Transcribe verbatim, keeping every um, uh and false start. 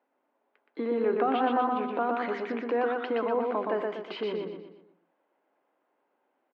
Il est le benjamin du peintre et sculpteur Piero Fantastichini.